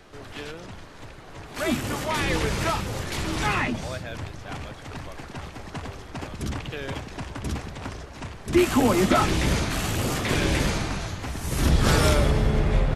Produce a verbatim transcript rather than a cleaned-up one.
Raise the wire is up. Nice. All I have is that much for fucking. Okay. Decoy is up.